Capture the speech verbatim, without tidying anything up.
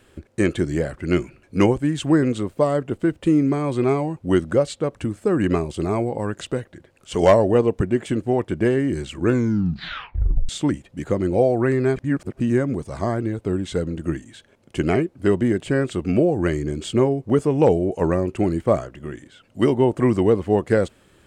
into the afternoon. Northeast winds of five to fifteen miles an hour with gusts up to thirty miles an hour are expected. So our weather prediction for today is rain, sleet, becoming all rain at the p m with a high near thirty-seven degrees. Tonight, there'll be a chance of more rain and snow with a low around twenty-five degrees. We'll go through the weather forecast.